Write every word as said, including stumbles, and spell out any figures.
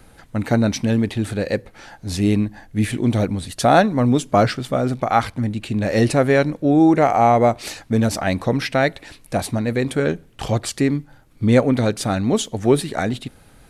Man kann dann schnell mit Hilfe der App sehen, wie viel Unterhalt muss ich zahlen. Man muss beispielsweise beachten, wenn die Kinder älter werden oder aber, wenn das Einkommen steigt, dass man eventuell trotzdem mehr Unterhalt zahlen muss, obwohl sich eigentlich die